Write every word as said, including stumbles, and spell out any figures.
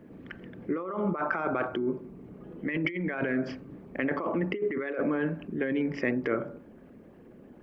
Lorong Bakar Batu, Mandarin Gardens, and a Cognitive Development Learning Centre.